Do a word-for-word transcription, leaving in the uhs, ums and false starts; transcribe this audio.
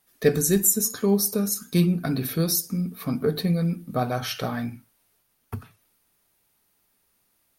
Der Besitz des Klosters ging an die Fürsten von Oettingen-Wallerstein.